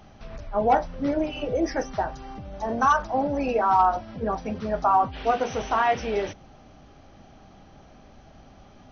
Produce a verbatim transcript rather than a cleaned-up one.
and what really interests them, and not only uh, you know thinking about what the society is